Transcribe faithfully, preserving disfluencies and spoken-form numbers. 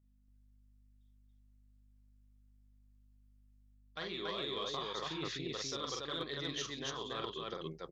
ايوه ايوه صح في في بس انا بتكلم ايه اللي شفناه برضه. انت